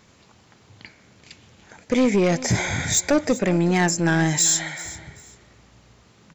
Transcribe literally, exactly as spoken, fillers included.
привет, что ты про меня знаешь?